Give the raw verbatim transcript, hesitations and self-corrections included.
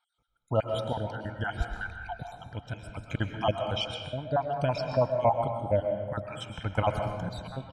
която скоро ни бяхме пътен в Мадрид, Будапеща. Там тази малка кола, която е супер градска теза.